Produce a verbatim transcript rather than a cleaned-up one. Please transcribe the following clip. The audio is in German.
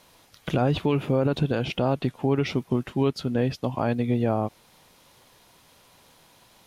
Gleichwohl förderte der Staat die kurdische Kultur zunächst noch einige Jahre.